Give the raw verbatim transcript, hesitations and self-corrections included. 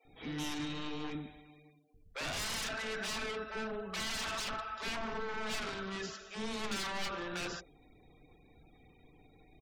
فآت ذا القربى حقه والمسكين وابن